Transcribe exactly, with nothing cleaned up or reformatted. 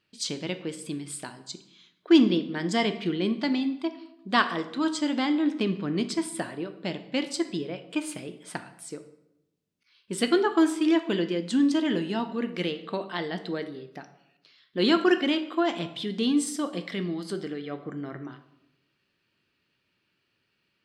ricevere questi messaggi. Quindi mangiare più lentamente dà al tuo cervello il tempo necessario per percepire che sei sazio. Il secondo consiglio è quello di aggiungere lo yogurt greco alla tua dieta. Lo yogurt greco è più denso e cremoso dello yogurt normale.